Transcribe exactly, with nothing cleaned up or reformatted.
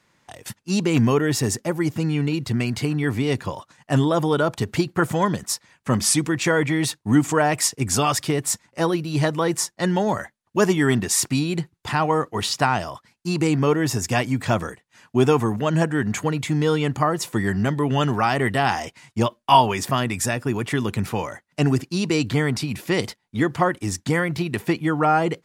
eBay Motors has everything you need to maintain your vehicle and level it up to peak performance, from superchargers, roof racks, exhaust kits, L E D headlights, and more. Whether you're into speed, power, or style, eBay Motors has got you covered. With over one hundred twenty-two million parts for your number one ride or die, you'll always find exactly what you're looking for. And with eBay Guaranteed Fit, your part is guaranteed to fit your ride